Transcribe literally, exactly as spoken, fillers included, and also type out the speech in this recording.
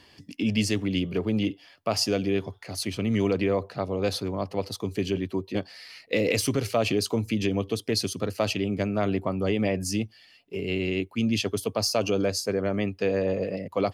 il disequilibrio, quindi passi dal dire "Oh cazzo, ci sono i mule" a dire "Oh cavolo, adesso devo un'altra volta sconfiggerli tutti". È è super facile sconfiggerli molto spesso, è super facile ingannarli quando hai i mezzi, e quindi c'è questo passaggio dall'essere veramente con la